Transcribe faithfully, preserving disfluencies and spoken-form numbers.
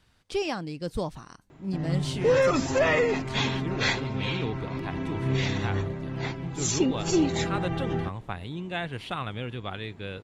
这样的一个做法，你们是？其实我觉得没有表态就是表态。就如果他的正常反应应该是上来没准就把这个